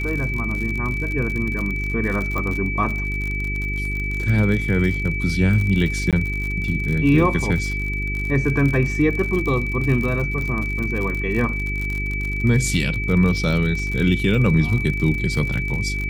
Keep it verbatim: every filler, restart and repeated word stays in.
y las manos de un hámster, ya definitivamente escogería las patas de un pato. Ah, deja, deja, pues ya, mi lección. Y, eh, y ojo, ¿qué es eso? El setenta y siete punto dos por ciento de las personas pensó igual que yo. No es cierto, no sabes. Eligieron lo mismo que tú, que es otra cosa.